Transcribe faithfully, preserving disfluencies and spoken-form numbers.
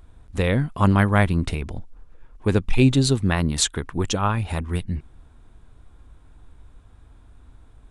There, on my writing table, were the pages of manuscript which I had written.